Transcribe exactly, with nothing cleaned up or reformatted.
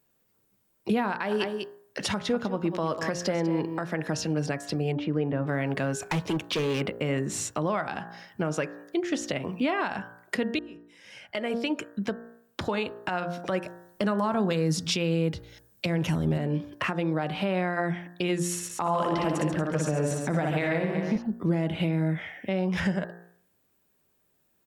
Yeah, I, I talked to a couple of people. people. Kristen, Kristen, our friend Kristen was next to me and she leaned over and goes, I think Jade is Elora. And I was like, interesting. Yeah, could be. And I think the point of, like, in a lot of ways, Jade, Erin Kellyman, having red hair is all intents and purposes a red herring. Red herring.